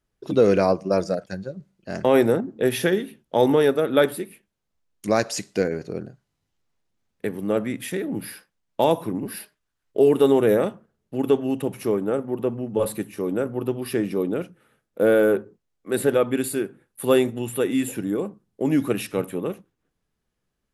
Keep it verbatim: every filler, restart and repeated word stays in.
Bu da öyle aldılar zaten canım. Yani Aynen. E şey Almanya'da Leipzig. Leipzig'de evet öyle. E bunlar bir şey olmuş. Ağ kurmuş. Oradan oraya. Burada bu topçu oynar. Burada bu basketçi oynar. Burada bu şeyci oynar. E, mesela birisi Flying Bulls'ta iyi sürüyor. Onu yukarı çıkartıyorlar.